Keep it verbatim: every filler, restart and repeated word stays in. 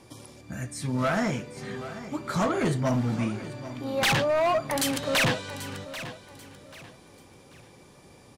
That's right. What color is Bumblebee? Yellow and blue.